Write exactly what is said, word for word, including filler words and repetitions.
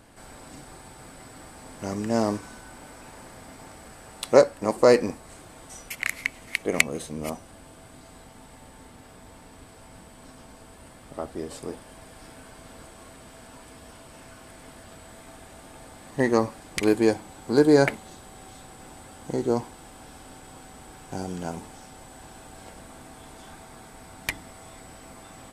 Nom nom. Oh, no fighting. They don't listen though. Obviously. Here you go, Olivia. Olivia. Here you go. Nom nom.